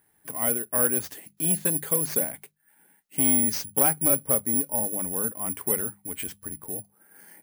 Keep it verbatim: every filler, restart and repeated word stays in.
artist Ethan Kosak. He's Black Mud Puppy, all one word, on Twitter, which is pretty cool.